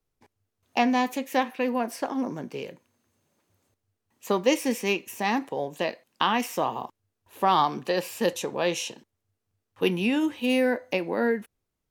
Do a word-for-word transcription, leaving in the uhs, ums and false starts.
And that's exactly what Solomon did. So this is the example that I saw from this situation. When you hear a word